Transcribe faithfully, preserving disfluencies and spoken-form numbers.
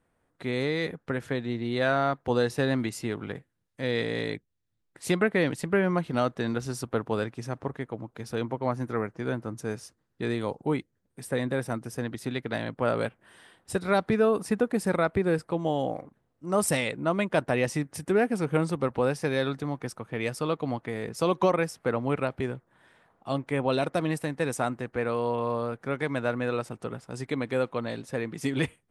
que preferiría poder ser invisible. Eh, siempre que, siempre me he imaginado teniendo ese superpoder, quizá porque como que soy un poco más introvertido, entonces yo digo, uy, estaría interesante ser invisible y que nadie me pueda ver. Ser rápido, siento que ser rápido es como, no sé, no me encantaría. Si, si tuviera que escoger un superpoder sería el último que escogería, solo como que, solo corres, pero muy rápido. Aunque volar también está interesante, pero creo que me da miedo las alturas, así que me quedo con el ser invisible.